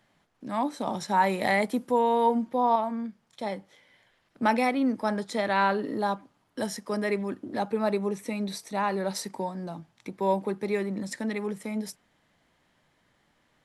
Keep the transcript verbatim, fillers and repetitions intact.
Non lo so, sai, è tipo un po', mh, cioè, magari quando c'era la, la seconda rivol- la prima rivoluzione industriale o la seconda, tipo quel periodo, di- la seconda rivoluzione industriale.